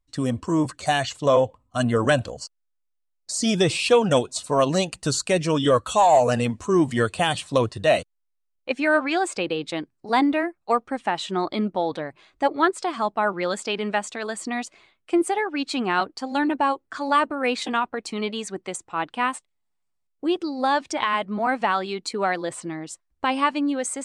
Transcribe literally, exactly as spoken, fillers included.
to improve cash flow on your rentals. See the show notes for a link to schedule your call and improve your cash flow today. If you're a real estate agent, lender, or professional in Boulder that wants to help our real estate investor listeners, consider reaching out to learn about collaboration opportunities with this podcast. We'd love to add more value to our listeners by having you assist